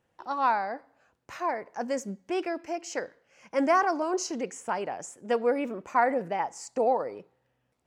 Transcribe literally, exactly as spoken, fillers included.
are part of this bigger picture. And that alone should excite us, that we're even part of that story.